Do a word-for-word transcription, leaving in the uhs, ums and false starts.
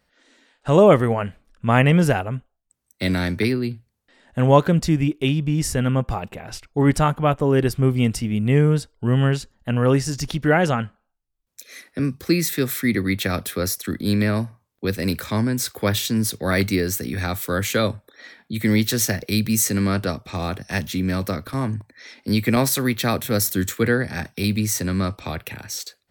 Hello, everyone. My name is Adam. And I'm Bailey. And welcome to the A B Cinema Podcast, where we talk about the latest movie and T V news, rumors, and releases to keep your eyes on. And please feel free to reach out to us through email with any comments, questions, or ideas that you have for our show. You can reach us at a b cinema dot pod at gmail dot com. And you can also reach out to us through Twitter at A B Cinema Podcast.